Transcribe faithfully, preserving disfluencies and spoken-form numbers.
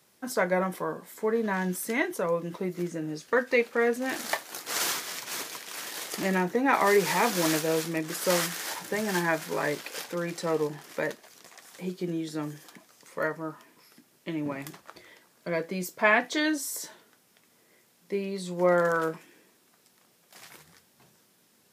So I got them for forty-nine cents. I will include these in his birthday present. And I think I already have one of those maybe. So I think I have like three total. But he can use them forever. Anyway. I got these patches. These were